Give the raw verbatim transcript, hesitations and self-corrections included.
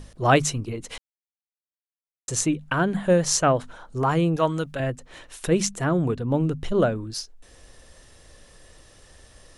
lighting it, to see Anne herself lying on the bed, face downward among the pillows.